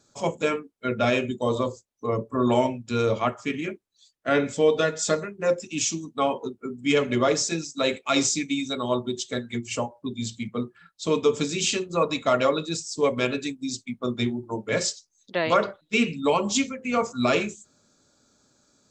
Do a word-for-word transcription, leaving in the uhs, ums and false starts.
of them uh, die because of uh, prolonged uh, heart failure. And for that sudden death issue, now we have devices like I C Ds and all, which can give shock to these people. So the physicians or the cardiologists who are managing these people, they would know best. Right. But the longevity of life